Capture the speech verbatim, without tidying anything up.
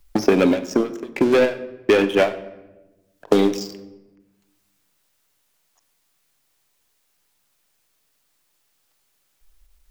Não sei, ainda mais se você quiser viajar com isso.